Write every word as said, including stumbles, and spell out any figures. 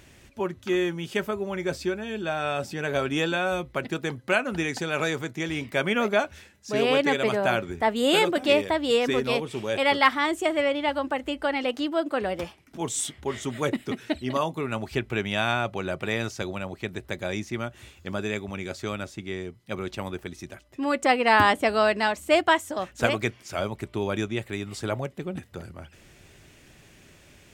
porque mi jefa de comunicaciones, la señora Gabriela, partió temprano en dirección a la Radio Festival y en camino acá se bueno, dio cuenta que era más tarde. Está bien, pero porque está bien, sí, porque no, eran las ansias de venir a compartir con el equipo en colores. Por, por supuesto, y más aún con una mujer premiada por la prensa, como una mujer destacadísima en materia de comunicación, así que aprovechamos de felicitarte. Muchas gracias, gobernador. Se pasó. Sabemos, ¿eh? que, sabemos que estuvo varios días creyéndose la muerte con esto, además.